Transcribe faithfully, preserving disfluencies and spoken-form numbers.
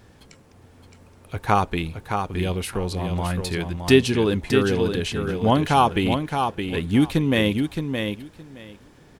a copy, a copy of the Elder Scrolls Online two, the digital Imperial Edition. One copy, one copy that you can make, you can make